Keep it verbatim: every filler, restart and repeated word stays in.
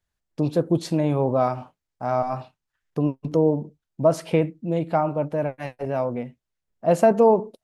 तुमसे कुछ नहीं होगा। आ, तुम तो बस खेत में ही काम करते रह जाओगे। ऐसा तो